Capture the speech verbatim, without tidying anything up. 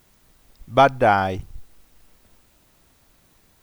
badai